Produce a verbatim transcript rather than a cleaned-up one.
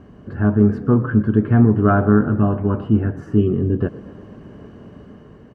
having spoken to the camel driver about what he had seen in the desert.